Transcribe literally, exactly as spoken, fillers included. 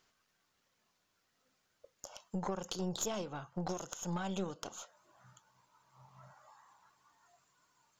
город лентяево город самолетов